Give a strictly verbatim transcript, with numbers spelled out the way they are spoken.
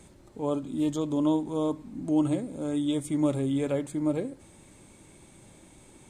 और ये जो दोनों बोन है ये फीमर है, ये राइट फीमर है।